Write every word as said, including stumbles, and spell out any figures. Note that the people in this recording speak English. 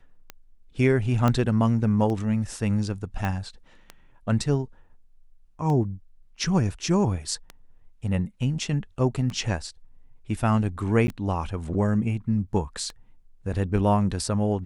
Here he hunted among the mouldering things of the past, until, oh, joy of joys! in an ancient oaken chest he found a great lot of worm-eaten books that had belonged to some old